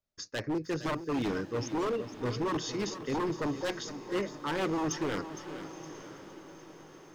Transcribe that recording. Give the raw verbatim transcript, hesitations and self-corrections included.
tècniques del període dos mil-dos mil sis en un context que ha evolucionat.